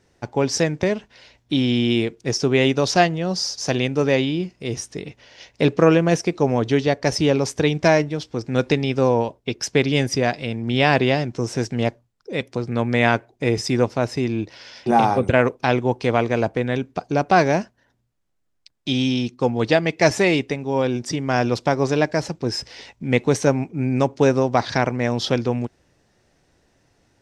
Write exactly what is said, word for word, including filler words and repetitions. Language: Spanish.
a call center y estuve ahí dos años. Saliendo de ahí, este, el problema es que como yo ya casi a los treinta años, pues no he tenido experiencia en mi área, entonces me ha- eh, pues no me ha eh, sido fácil Claro. encontrar algo que valga la pena el pa- la paga. Y como ya me casé y tengo encima los pagos de la casa, pues me cuesta, m- no puedo bajarme a un sueldo